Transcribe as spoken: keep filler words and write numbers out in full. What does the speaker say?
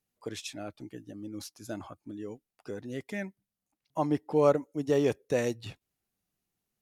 akkor is csináltunk egy ilyen mínusz tizenhat millió környékén, amikor ugye jött egy